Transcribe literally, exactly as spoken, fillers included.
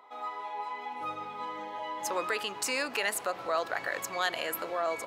So we're breaking two Guinness Book World Records. One is the world's